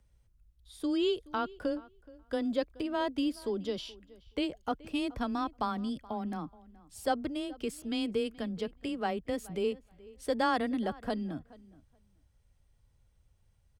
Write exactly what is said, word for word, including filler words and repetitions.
सूही अक्ख, कंजक्टिवा दी सोजश ते अक्खें थमां पानी औना सभनें किस्में दे कंजक्टिवाइटिस दे सधारण लक्खन न।